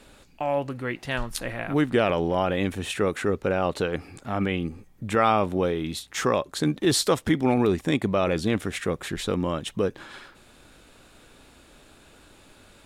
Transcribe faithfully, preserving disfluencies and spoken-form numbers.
all the great talents they have. We've got a lot of infrastructure up at Alto. I mean, driveways, trucks, and it's stuff people don't really think about as infrastructure so much, but